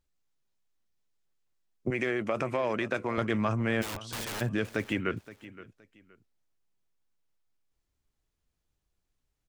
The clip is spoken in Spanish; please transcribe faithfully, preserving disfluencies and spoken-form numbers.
Mi creepypasta favorita con la que más me obsesiona es Jeff the Killer.